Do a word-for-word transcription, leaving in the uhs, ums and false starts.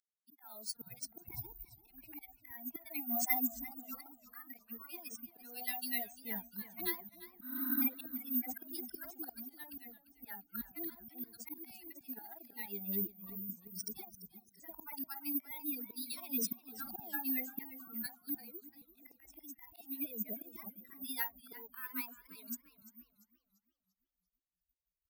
So it is important implement plans and then emotions you are reviewing this you will learn your yeah and in the studies you will learn your yeah and entonces de investigador del área de estudiantes entonces igualmente Daniel Villa él es de la Universidad de Madrid es especialista en gerencia candidato a maestría